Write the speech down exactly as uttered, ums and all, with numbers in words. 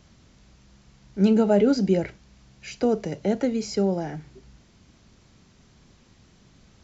Не говорю, Сбер, что ты, это веселая.